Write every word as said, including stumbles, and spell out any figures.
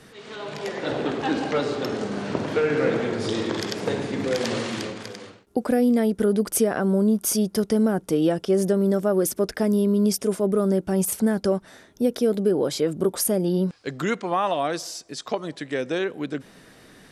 Ukraina i produkcja amunicji to tematy, jakie zdominowały spotkanie ministrów obrony państw NATO, jakie odbyło się w Brukseli.